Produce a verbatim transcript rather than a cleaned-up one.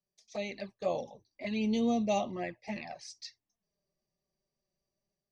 plate of gold, and he knew about my past.